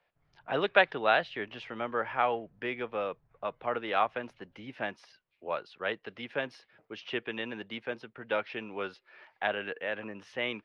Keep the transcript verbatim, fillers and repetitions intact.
I look back to last year and just remember how big of a a part of the offense the defense was, right? The defense was chipping in, and the defensive production was at a at an insane